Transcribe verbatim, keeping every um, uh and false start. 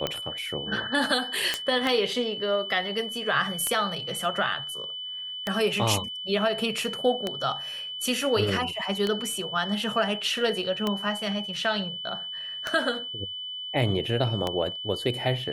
常食物。但它也是一个感觉跟鸡爪很像的一个小爪子，然后也是吃啊，皮，然后也可以吃脱骨的。其实我一开嗯。始还觉得不喜欢，但是后来吃了几个之后，发现还挺上瘾的。哎，你知道吗？我我最开始